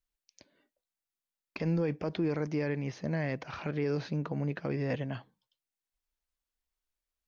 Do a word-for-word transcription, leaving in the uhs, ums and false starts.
Kendu aipatu irratiaren izena eta jarri edozein komunikabiderena.